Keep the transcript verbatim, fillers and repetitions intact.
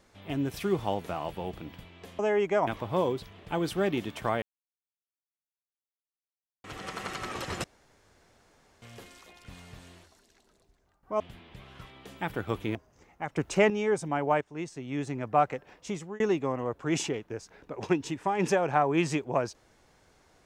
and the through-hull valve opened. Well, there you go. Up a hose, I was ready to try it. Well, after hooking it, after ten years of my wife Lisa using a bucket, she's really going to appreciate this. But when she finds out how easy it was,